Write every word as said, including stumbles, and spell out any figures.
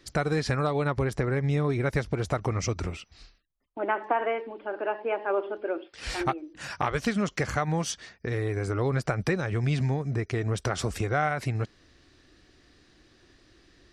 Buenas tardes, enhorabuena por este premio y gracias por estar con nosotros. Buenas tardes, muchas gracias a vosotros también. A, a veces nos quejamos, eh, desde luego en esta antena, yo mismo, de que nuestra sociedad y nuestra